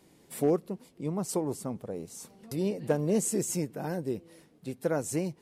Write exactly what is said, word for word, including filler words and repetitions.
conforto e uma solução para isso. E da necessidade de trazer